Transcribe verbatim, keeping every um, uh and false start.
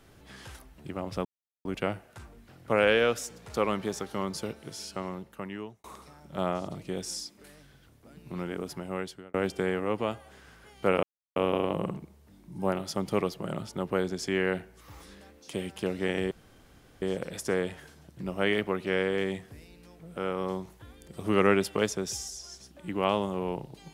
y vamos a luchar. Para ellos todo empieza con, con, con Yul, uh, que es uno de los mejores jugadores de Europa, pero uh, bueno, son todos buenos. No puedes decir que quiero que este no juegue porque uh, el jugador después es igual o